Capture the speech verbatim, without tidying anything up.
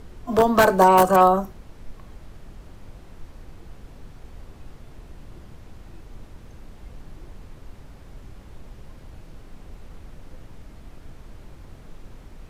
bombardata.